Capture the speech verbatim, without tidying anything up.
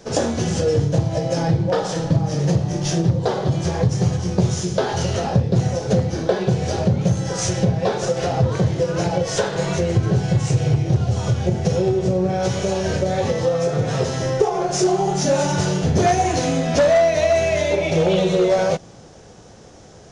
Soldier, baby, baby.